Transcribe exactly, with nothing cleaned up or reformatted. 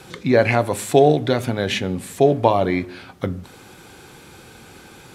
yet have a full definition, full body, a